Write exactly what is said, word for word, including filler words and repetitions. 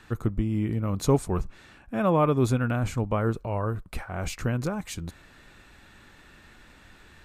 It could be, you know, and so forth. And a lot of those international buyers are cash transactions.